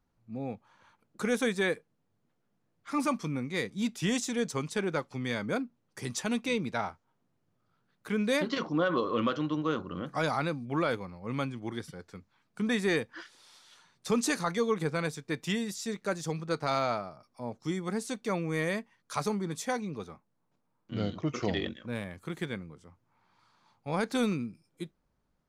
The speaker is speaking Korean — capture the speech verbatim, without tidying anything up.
뭐 그래서 이제 항상 붙는 게 이 디엘씨를 전체를 다 구매하면 괜찮은 게임이다. 그런데 전체 구매하면 얼마 정도인 거예요, 그러면? 아니, 안에 몰라 이거는. 얼마인지 모르겠어요, 하여튼. 근데 이제 전체 가격을 계산했을 때 디엘씨까지 전부 다 다 어, 구입을 했을 경우에 가성비는 최악인 거죠. 네, 음, 그렇죠. 그렇게 되겠네요. 네, 그렇게 되는 거죠. 어, 하여튼 이,